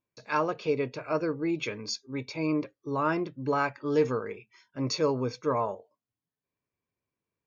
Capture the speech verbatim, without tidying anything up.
allocated to other regions retained lined black livery until withdrawal.